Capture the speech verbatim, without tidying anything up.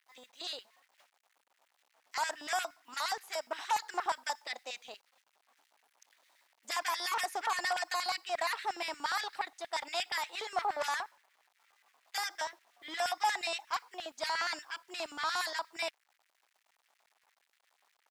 थी और लोग माल से बहुत मोहब्बत करते थे। जब अल्लाह सुब्हानहू व तआला की राह में माल खर्च करने का इल्म हुआ, तब लोगों ने अपनी जान, अपने माल, अपने